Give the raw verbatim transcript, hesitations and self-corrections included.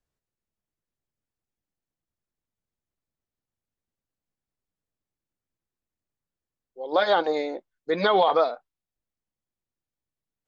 والله يعني بننوع بقى.